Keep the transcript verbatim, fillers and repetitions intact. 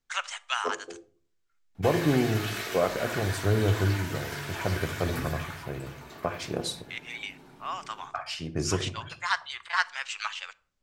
أكلة بتحبها عادة؟ برضو أكلة مصرية، كل مفيش حد بيختلف عنها حرفيا. محشي أصلا. إيه هي؟ آه طبعا. محشي بالذات. المحشي أو في المحشي. حد في حد ما يحبش المحشي يا باشا؟